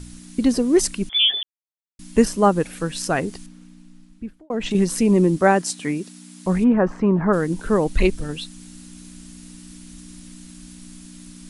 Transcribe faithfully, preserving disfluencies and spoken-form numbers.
It is a risky this love at first sight. Before she has seen him in Bradstreet, or he has seen her in curl papers.